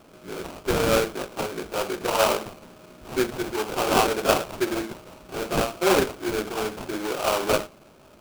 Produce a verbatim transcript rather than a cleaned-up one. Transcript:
good, underdog, business will come out of that too. And about first, they're going to uh, rest